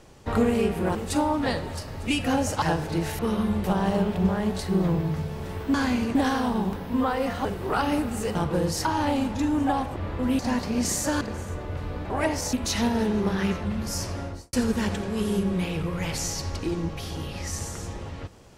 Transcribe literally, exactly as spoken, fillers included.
Grave torment, because I've defiled my tomb. I now, my heart writhes in abyss. I do not reach at his side. Rest, return my bones, so that we may rest in peace.